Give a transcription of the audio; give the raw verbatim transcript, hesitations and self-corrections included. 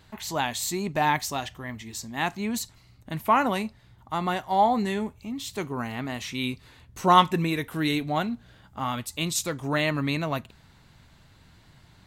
backslash C backslash Graham G S Matthews. And finally, on my all-new Instagram, as she prompted me to create one, um, it's Instagram Ramina, like